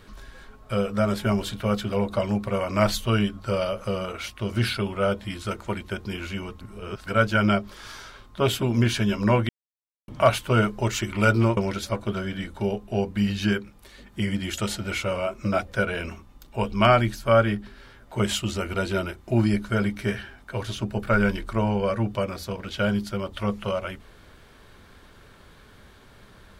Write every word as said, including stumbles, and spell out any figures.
Danas imamo situaciju da lokalna uprava nastoji da što više uradi za kvalitetni život građana. To su mišljenja mnogi, a što je očigledno, može svako da vidi ko obiđe i vidi što se dešava na terenu. Od malih stvari koje su za građane uvijek velike, kao što su popravljanje krovova, rupa na saobraćajnicama, trotoara i